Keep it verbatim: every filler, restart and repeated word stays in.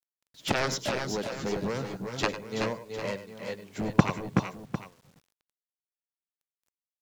Charles Edward Faber, Jack Neo, and Andrew Pang.